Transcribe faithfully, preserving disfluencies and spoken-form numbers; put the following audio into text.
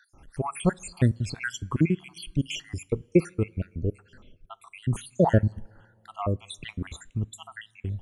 For such things as a group of species of different numbers are being formed that are distinguished from the